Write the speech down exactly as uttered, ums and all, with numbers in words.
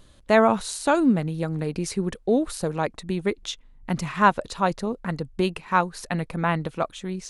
There are so many young ladies who would also like to be rich and to have a title and a big house and a command of luxuries.